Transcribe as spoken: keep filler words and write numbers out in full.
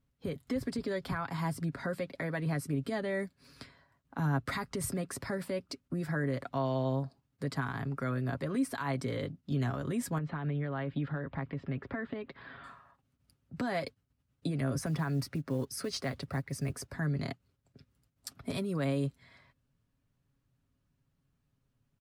hit this particular count, it has to be perfect. Everybody has to be together. Uh, practice makes perfect. We've heard it all the time growing up. At least I did, you know, at least one time in your life, you've heard practice makes perfect. But, you know, sometimes people switch that to practice makes permanent. Anyway,